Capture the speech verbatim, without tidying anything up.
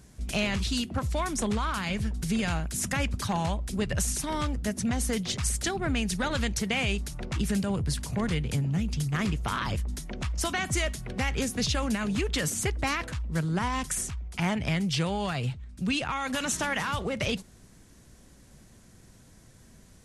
And he performs live via Skype call with a song that's message still remains relevant today, even though it was recorded in nineteen ninety-five. So that's it. That is the show. Now you just sit back, relax, and enjoy. We are going to start out with a